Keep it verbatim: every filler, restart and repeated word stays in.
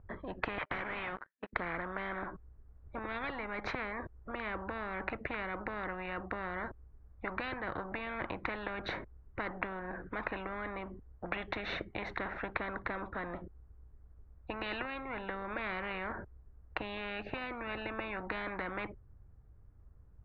i gate aryo i kare meno i mwaka lim acel me aboro ki pyeraboro wiye aboro Uganda obino i te loc pa dul ma kilwongo ni British East African Company. I nge lweny me lobo me aryo, kiye ki anywali me Uganda me